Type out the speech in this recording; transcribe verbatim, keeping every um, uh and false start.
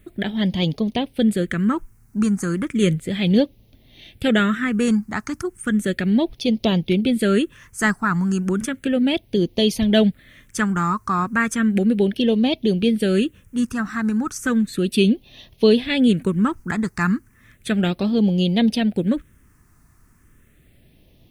đã hoàn thành công tác phân giới cắm mốc biên giới đất liền giữa hai nước. Theo đó, hai bên đã kết thúc phân giới cắm mốc trên toàn tuyến biên giới dài khoảng một nghìn bốn trăm ki lô mét từ Tây sang Đông, trong đó có ba trăm bốn mươi tư ki lô mét đường biên giới đi theo hai mươi mốt sông suối chính, với hai nghìn cột mốc đã được cắm, trong đó có hơn một nghìn năm trăm cột mốc